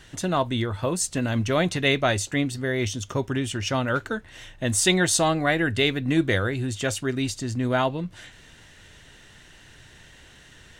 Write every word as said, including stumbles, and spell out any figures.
I'll be your host, and I'm joined today by Streams and Variations co-producer Sean Erker and singer-songwriter David Newberry, who's just released his new album.